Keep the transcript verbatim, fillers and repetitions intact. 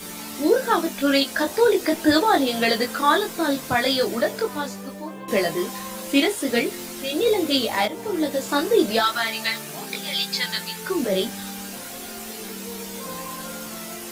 ஊர்காவற்றுறை கத்தோலிக்க தேவாலயங்களது காலத்தால் பழைய உடக்கு பாஸ்து பொருட்களது சிரசுகள் தென்னிலங்கை அருந்துலக சந்தை வியாபாரிகள் போட்டிகளில் சென்று விற்கும் வரை